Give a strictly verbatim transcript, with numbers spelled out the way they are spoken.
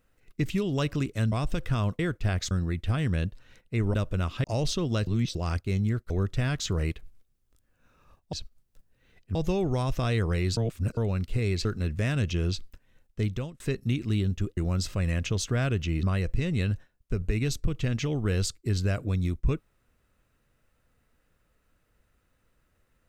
If you'll likely end Roth account air tax in retirement, a write-up and a hike also let you lock in your core tax rate. Although Roth I R As offer four oh one k certain advantages, they don't fit neatly into everyone's financial strategy. In my opinion, the biggest potential risk is that when you put